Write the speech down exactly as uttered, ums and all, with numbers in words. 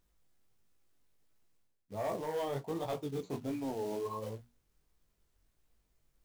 لا اللي هو كل حد بيطلب منه